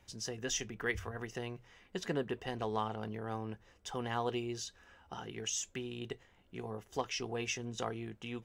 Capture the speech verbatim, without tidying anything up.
and say this should be great for everything. It's going to depend a lot on your own tonalities, uh, your speed, your fluctuations. Are you do you